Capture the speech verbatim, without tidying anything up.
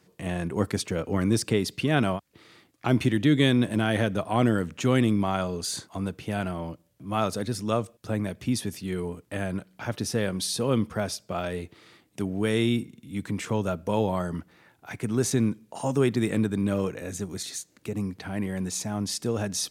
and orchestra, or in this case, piano. I'm Peter Dugan, and I had the honor of joining Miles on the piano. Miles, I just love playing that piece with you, and I have to say I'm so impressed by the way you control that bow arm. I could listen all the way to the end of the note as it was just getting tinier, and the sound still had